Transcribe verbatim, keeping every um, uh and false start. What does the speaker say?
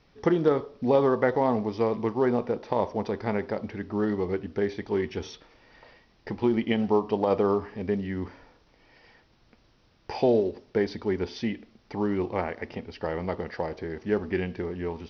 Putting the leather back on was uh, was really not that tough. Once I kind of got into the groove of it, you basically just completely invert the leather, and then you pull basically the seat through. I, I can't describe it. I'm not going to try to. If you ever get into it, you'll just